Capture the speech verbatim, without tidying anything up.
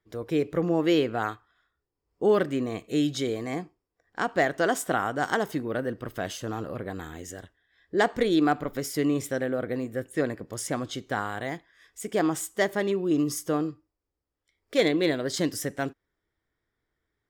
che promuoveva ordine e igiene, ha aperto la strada alla figura del professional organizer. La prima professionista dell'organizzazione che possiamo citare si chiama Stephanie Winston, che nel millenovecentosettanta